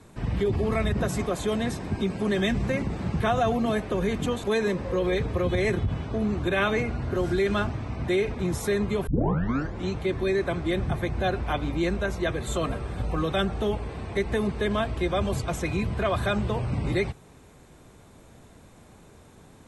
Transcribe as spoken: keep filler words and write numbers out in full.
Que ocurran estas situaciones impunemente, cada uno de estos hechos pueden prove- proveer un grave problema de incendio y que puede también afectar a viviendas y a personas. Por lo tanto, este es un tema que vamos a seguir trabajando directamente.